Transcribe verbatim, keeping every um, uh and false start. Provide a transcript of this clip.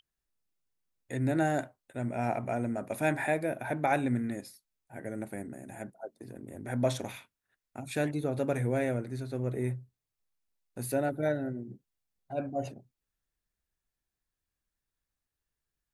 ان انا لما ابقى لما ابقى فاهم حاجه احب اعلم الناس الحاجه اللي انا فاهمها، يعني احب حد يعني بحب اشرح. معرفش هل دي تعتبر هوايه ولا دي تعتبر ايه، بس انا فعلا بحب اشرح.